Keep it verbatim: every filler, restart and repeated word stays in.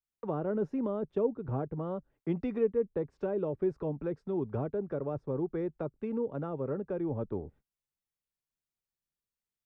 વારાણસીમાં Chowk ઘાટમાં integrated textile office કોમ્પ્લેક્સનું ઉદ્ઘાટન કરવા સ્વરૂપે તકતીનું અનાવરણ કર્યું હતું.